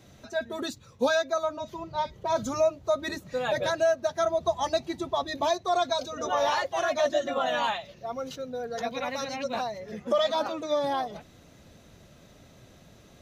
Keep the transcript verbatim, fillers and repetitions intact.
Tourist হয়ে গেল নতুন একটা ঝুলন্ত ব্রিজ, এখানে দেখার মতো অনেক কিছু পাবি ভাই। তোরা গাজল ডুবাই আয়, তোরা গাজল ডুবাই আয়, এমন সুন্দর জায়গা তোরা গাজল ডুবাই আয়।